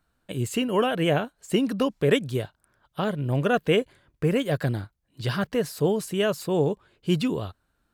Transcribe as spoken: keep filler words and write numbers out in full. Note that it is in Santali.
ᱤᱥᱤᱱ ᱚᱲᱟᱜ ᱨᱮᱭᱟᱜ ᱥᱤᱝᱠ ᱫᱚ ᱯᱮᱨᱮᱡ ᱜᱮᱭᱟ ᱟᱨ ᱱᱚᱝᱨᱟ ᱛᱮ ᱯᱮᱨᱮᱡ ᱟᱠᱟᱱᱟ ᱡᱟᱦᱟᱸᱛᱮ ᱥᱚ ᱥᱮᱭᱟ ᱥᱚ ᱦᱤᱡᱩᱜᱼᱟ ᱾